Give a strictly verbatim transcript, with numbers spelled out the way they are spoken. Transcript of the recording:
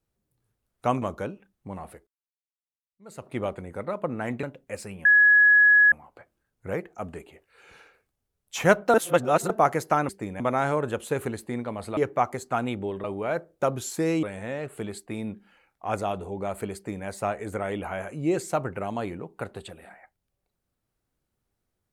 کم عقل منافق. میں سب کی بات نہیں کر رہا پر نائنٹی پرسینٹ ایسے ہی ہیں وہاں پہ, رائٹ. اب دیکھیے چھہتر پاکستان فلسطین بنا ہے, اور جب سے فلسطین کا مسئلہ یہ پاکستانی بول رہا ہوا ہے تب سے رہے ہیں فلسطین آزاد ہوگا, فلسطین ایسا, اسرائیل ہے, یہ سب ڈرامہ یہ لوگ کرتے چلے آئے.